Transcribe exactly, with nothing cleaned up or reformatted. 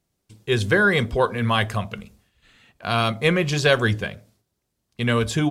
is very important in my company. Um, image is everything. You know, it's who